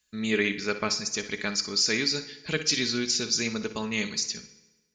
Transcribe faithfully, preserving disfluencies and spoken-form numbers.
Мир и безопасность Африканского союза характеризуются взаимодополняемостью.